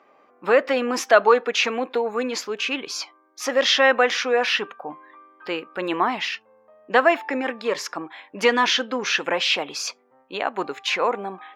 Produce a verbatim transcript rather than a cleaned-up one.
В этой мы с тобой почему-то, увы, не случились, совершая большую ошибку. Ты понимаешь? Давай в Камергерском, где наши души вращались. Я буду в черном,